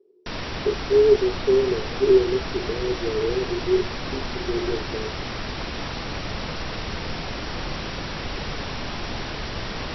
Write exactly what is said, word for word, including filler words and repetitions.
Pessoas estão na rua, na cidade, orando e espírito de orientação.